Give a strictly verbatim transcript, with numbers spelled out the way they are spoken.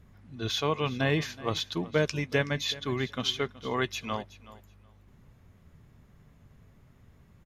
The southern nave was too badly damaged to reconstruct the original.